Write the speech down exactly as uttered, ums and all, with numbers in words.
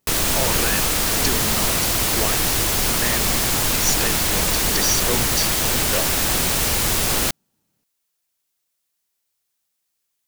Oren diwrnod gwaith mewn Eisteddfod disgownt iddo.